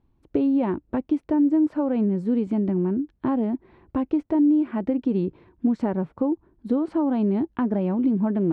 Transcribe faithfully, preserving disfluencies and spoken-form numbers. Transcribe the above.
पेइआ पाकिस्तानजों सावरायनो जुरिजेनदोंमोन आरो पाकिस्ताननि हादोरगिरि मुशारफखौ ज' सावरायनो आग्रायाव लिंहरदोंमोन।